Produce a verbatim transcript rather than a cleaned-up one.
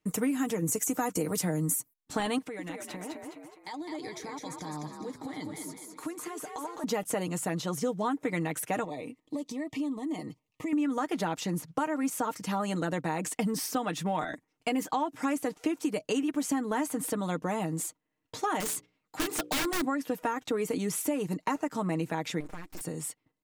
three hundred sixty-five day returns. Planning for your next trip? Elevate your travel style with Quince. Quince has all the jet-setting essentials you'll want for your next getaway, like European linen, premium luggage options, buttery soft Italian leather bags, and so much more. And is all priced at fifty to eighty percent less than similar brands. Plus, Quince only works with factories that use safe and ethical manufacturing practices.